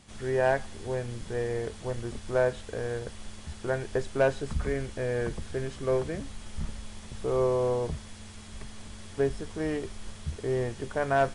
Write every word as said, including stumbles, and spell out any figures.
react when the when the splash uh, splash screen is finished loading. So basically uh, you can add